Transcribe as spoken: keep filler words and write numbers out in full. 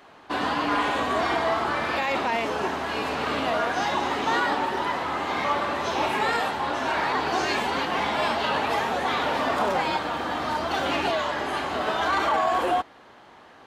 ใกล้ไป